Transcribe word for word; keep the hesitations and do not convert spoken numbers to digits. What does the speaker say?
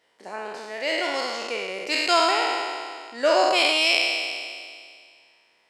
प्रधानमंत्री नरेंद्र मोदी जी के नेतृत्व में लोगों के लिए